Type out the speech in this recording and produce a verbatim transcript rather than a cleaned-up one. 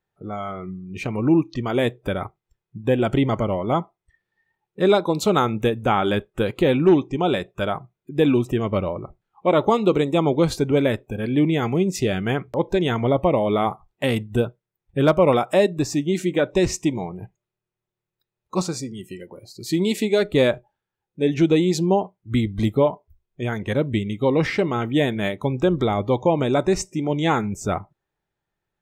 la, diciamo, l'ultima lettera della prima parola, e la consonante Dalet, che è l'ultima lettera dell'ultima parola. Ora, quando prendiamo queste due lettere e le uniamo insieme, otteniamo la parola Ed, e la parola Ed significa testimone. Cosa significa questo? Significa che nel giudaismo biblico e anche rabbinico lo Shema viene contemplato come la testimonianza